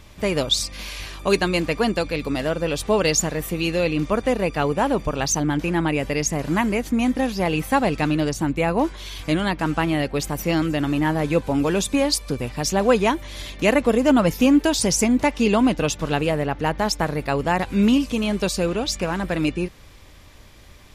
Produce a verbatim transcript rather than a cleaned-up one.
dos. Hoy también te cuento que el Comedor de los Pobres ha recibido el importe recaudado por la salmantina María Teresa Hernández mientras realizaba el Camino de Santiago en una campaña de ecuestación denominada Yo pongo los pies, tú dejas la huella, y ha recorrido novecientos sesenta kilómetros por la Vía de la Plata hasta recaudar mil quinientos euros que van a permitir